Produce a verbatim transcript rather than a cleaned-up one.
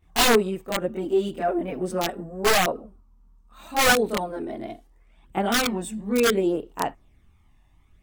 oh, you've got a big ego. And it was like, whoa, hold on a minute. And I was really at